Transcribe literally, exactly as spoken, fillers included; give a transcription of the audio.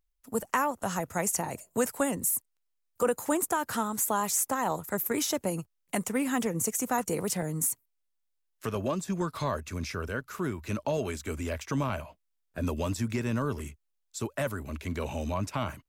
without the high price tag with Quince. Go to quince.com slash style for free shipping and three sixty-five day returns. For the ones who work hard to ensure their crew can always go the extra mile, and the ones who get in early so everyone can go home on time,